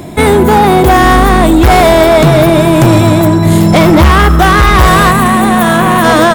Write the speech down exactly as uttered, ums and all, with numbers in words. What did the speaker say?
That I am, and I